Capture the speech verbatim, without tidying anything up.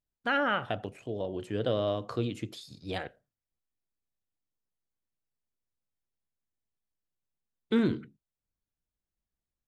那还不错，我觉得可以去体验。嗯